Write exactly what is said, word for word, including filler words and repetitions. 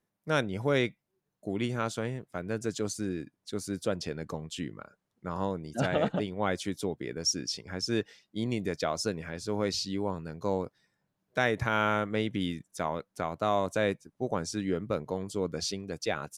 那你会鼓励他说，反正这就是就是赚钱的工具嘛，然后你再另外去做别的事情，还是以你的角色，你还是会希望能够带他 maybe 找找到在不管是原本工作的新的价值，